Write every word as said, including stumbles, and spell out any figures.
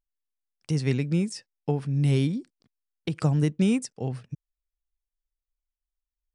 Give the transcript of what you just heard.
dit wil ik niet. Of nee, ik kan dit niet. Of